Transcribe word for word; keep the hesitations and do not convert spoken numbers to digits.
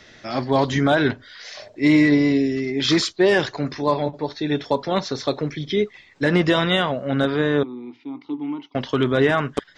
avoir du mal. Et j'espère qu'on pourra remporter les trois points. Ça sera compliqué. L'année dernière, on avait fait un très bon match contre le Bayern.